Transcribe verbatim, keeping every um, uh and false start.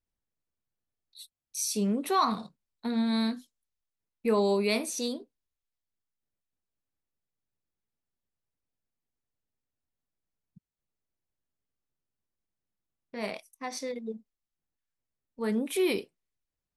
形状，嗯，有圆形，对，它是文具，